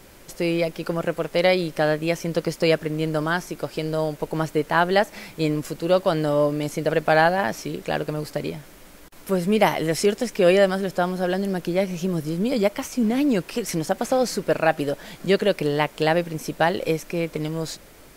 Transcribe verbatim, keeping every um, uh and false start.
Estoy aquí como reportera y cada día siento que estoy aprendiendo más y cogiendo un poco más de tablas, y en un futuro, cuando me sienta preparada, sí, claro que me gustaría. Pues mira, lo cierto es que hoy además lo estábamos hablando en maquillaje y dijimos, Dios mío, ya casi un año, que se nos ha pasado súper rápido. Yo creo que la clave principal es que tenemos